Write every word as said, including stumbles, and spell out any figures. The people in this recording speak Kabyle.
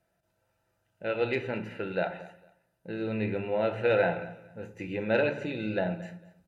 aɣlif n tfellaḥt d unegmu afaran d tgemra tilellant.